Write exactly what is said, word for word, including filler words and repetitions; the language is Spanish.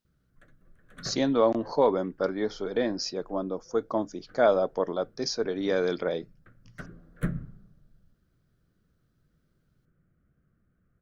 Siendo aún joven perdió su herencia cuando fue confiscada por la tesorería del rey.